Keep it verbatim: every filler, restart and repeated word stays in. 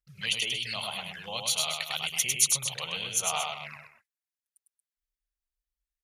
möchte ich noch ein Wort zur Qualitätskontrolle sagen.